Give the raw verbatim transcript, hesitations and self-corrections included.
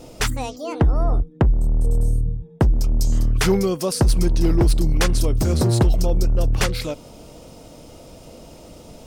Reagieren, oh. Junge, was ist mit dir los, du Mannsweib? Fährst uns doch mal mit ner Punchline.